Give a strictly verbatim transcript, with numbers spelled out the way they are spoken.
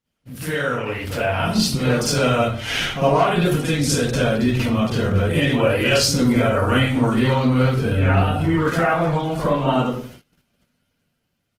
fairly fast, but uh, a lot of different things that uh, did come up there. But anyway, yes, then we got a rain we're dealing with. And, yeah, we were traveling home from uh, the